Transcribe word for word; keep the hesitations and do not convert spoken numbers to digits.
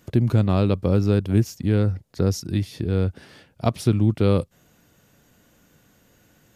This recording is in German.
dem Kanal dabei seid, wisst ihr, dass ich äh, absoluter